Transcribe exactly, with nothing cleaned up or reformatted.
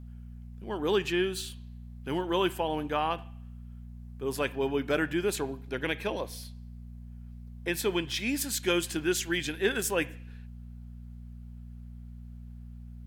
They weren't really Jews. They weren't really following God. But it was like, well, we better do this or they're going to kill us. And so when Jesus goes to this region, it is like